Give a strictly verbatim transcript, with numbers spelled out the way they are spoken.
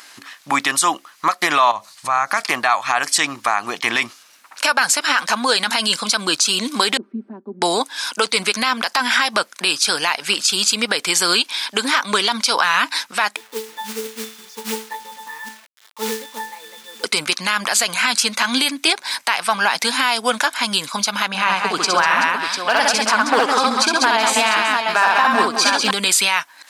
Bùi Tiến Dụng, Mắc Tiên Lò và các tiền đạo Hà Đức Chinh và Nguyễn Tiến Linh. Theo bảng xếp hạng tháng mười năm hai nghìn không trăm mười chín mới được FIFA công bố, đội tuyển Việt Nam đã tăng hai bậc để trở lại vị trí chín mươi bảy thế giới, đứng hạng mười lăm châu Á và đội tuyển Việt Nam đã giành hai chiến thắng liên tiếp tại vòng loại thứ hai World Cup hai nghìn không trăm hai mươi hai khu vực châu Á. Đó là chiến thắng một không trước Malaysia và ba một trước Indonesia.